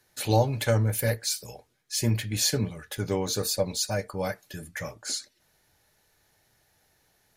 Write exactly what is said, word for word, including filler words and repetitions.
Its long-term effects, though, seem to be similar to those of some psychoactive drugs.